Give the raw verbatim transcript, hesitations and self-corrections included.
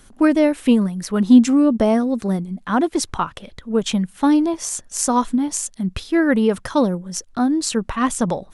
were their feelings when he drew a bale of linen out of his pocket, which in fineness, softness, and purity of color was unsurpassable.